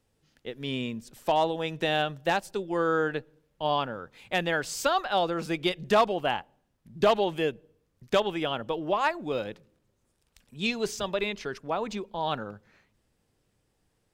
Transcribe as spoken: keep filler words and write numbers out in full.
It means following them. That's the word honor. And there are some elders that get double that, double the, double the honor. But why would you, as somebody in church, why would you honor